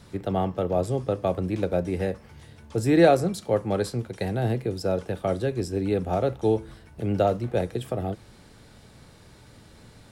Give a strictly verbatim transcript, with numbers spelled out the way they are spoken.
की तमाम परवाज़ों पर पाबंदी लगा दी है। वज़ीर आज़म स्कॉट मॉरिसन का कहना है कि वज़ारत ख़ारजा के ज़रिए भारत को इमदादी पैकेज फराहम